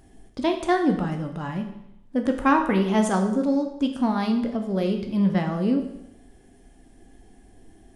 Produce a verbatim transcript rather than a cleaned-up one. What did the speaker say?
Did I tell you, by the by, that the property has a little declined of late in value?